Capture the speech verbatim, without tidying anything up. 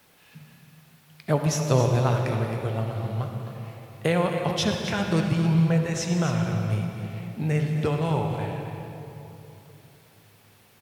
E ho visto le lacrime di quella mamma e ho, ho cercato di immedesimarmi nel dolore